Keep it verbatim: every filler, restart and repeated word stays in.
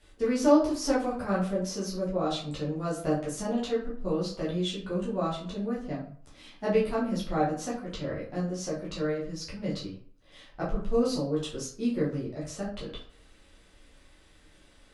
The result of several conferences with Washington was that the senator proposed that he should go to Washington with him and become his private secretary and the secretary of his committee, a proposal which was eagerly accepted.